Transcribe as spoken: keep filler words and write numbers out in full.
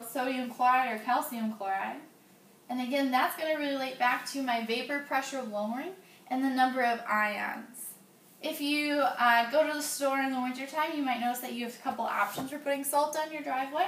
sodium chloride or calcium chloride. And again, that's going to relate back to my vapor pressure lowering and the number of ions. If you uh, go to the store in the wintertime, you might notice that you have a couple options for putting salt on your driveway.